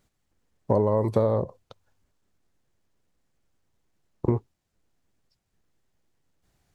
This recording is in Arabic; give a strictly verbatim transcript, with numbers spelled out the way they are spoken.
ولا انت؟